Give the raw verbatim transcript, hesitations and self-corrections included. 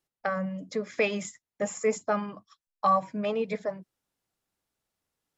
um, to face the system of many different